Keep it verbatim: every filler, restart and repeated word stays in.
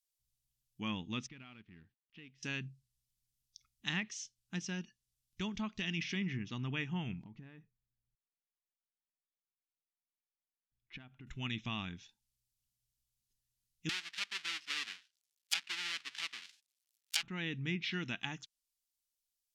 Well, let's get out of here, Jake said. Axe, I said, don't talk to any strangers on the way home, okay? Chapter twenty-five. It was a couple days later, after we had recovered, after I had made sure that Axe